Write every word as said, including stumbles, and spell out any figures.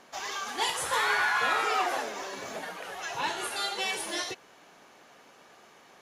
Next time,